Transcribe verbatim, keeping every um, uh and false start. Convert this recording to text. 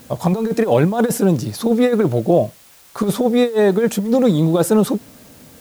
관광객들이 얼마를 쓰는지 소비액을 보고 그 소비액을 주민등록 인구가 쓰는 소